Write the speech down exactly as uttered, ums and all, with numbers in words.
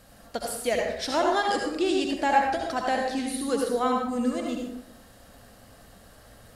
Істер шығарылған үкімге екі тараптың қатар келісуі, соған көнуі